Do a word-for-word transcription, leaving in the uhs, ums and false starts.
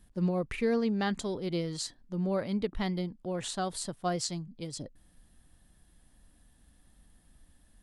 The more purely mental it is, the more independent or self-sufficing is it.